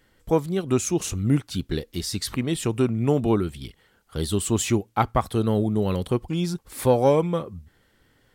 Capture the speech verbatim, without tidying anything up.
provenir de sources multiples et s'exprimer sur de nombreux leviers. Réseaux sociaux appartenant ou non à l'entreprise, forums,